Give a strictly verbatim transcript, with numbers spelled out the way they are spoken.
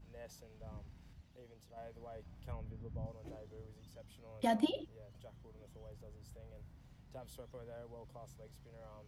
Ness, and um, even today the way Callum Bibler bowled on debut was exceptional. And, um, yeah, Jack Wildermuth always does his thing, and to have Swepo there, world class leg spinner, um,